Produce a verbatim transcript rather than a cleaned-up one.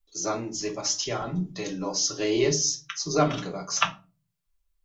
San Sebastián de los Reyes zusammengewachsen.